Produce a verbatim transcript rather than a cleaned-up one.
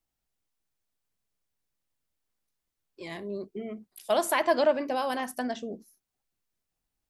يعني مم. خلاص ساعتها جرب انت بقى وانا هستنى اشوف.